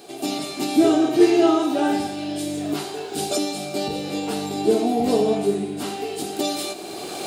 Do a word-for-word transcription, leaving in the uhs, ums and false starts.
Gonna be alright. Don't worry.